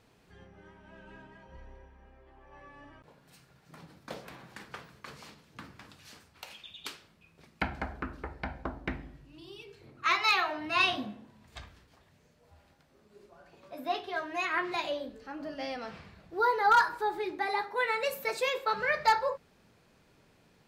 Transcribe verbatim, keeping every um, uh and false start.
مين؟ انا يا امنيه. ازيك يا امنيه عامله ايه؟ الحمد لله يا مها. وانا واقفه في البلكونه لسه شايفه مرات ابوك